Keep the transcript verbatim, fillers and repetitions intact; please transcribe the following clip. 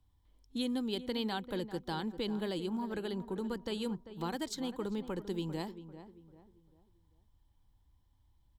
இன்னும் எத்தனை நாட்களுக்குத்தான் பெண்களையும் அவர்களின் குடும்பத்தையும் வரதட்சணை கொடுமைப்படுத்துவீங்க?